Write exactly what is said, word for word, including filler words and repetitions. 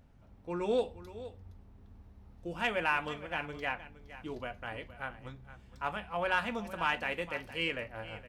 กูรู้กูรู้กูให้เวลามึงเหมือนกันมึงอยากอยู่แบบไหนอ่ะมึงเอาไม่เอาเวลาให้มึงสบายใจได้เต็มที่เลยอ่ะ